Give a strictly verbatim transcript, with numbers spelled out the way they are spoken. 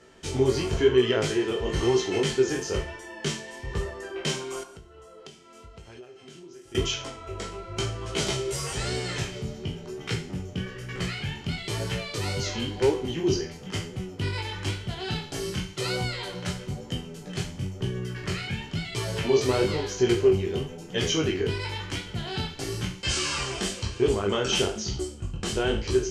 Musik für Milliardäre und Großgrundbesitzer. Beach. Speedboat Music. Muss mal kurz telefonieren. Entschuldige. Hör mal, mein Schatz. Dein Quiz